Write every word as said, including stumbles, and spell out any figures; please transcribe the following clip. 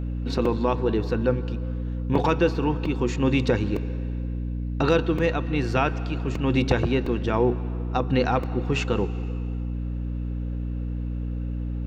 सल्लल्लाहु अलैहि वसल्लम की मुक़द्दस रूह की खुशनुदी चाहिए। अगर तुम्हें अपनी ज़ात की खुशनुदी चाहिए तो जाओ अपने आप को खुश करो।